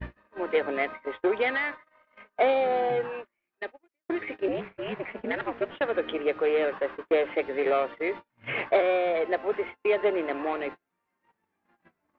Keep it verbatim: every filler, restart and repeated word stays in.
ότι έχουν έρθει Χριστούγεννα. Ε, να πούμε ότι έχουν ξεκινήσει, ήδη ξεκινάνε από αυτό το Σαββατοκύριακο οι εορταστικές εκδηλώσεις. Ε, να πούμε ότι η εισιτήρια δεν είναι μόνο